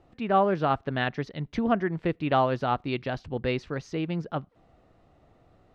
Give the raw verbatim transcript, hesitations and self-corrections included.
fifty dollars off the mattress and two hundred fifty dollars off the adjustable base for a savings of